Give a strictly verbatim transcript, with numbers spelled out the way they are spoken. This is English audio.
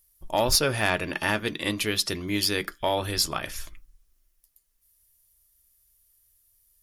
Also had an avid interest in music all his life.